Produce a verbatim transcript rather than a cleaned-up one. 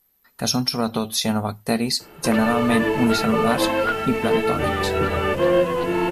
que són sobretot cianobacteris, generalment unicel·lulars i planctònics.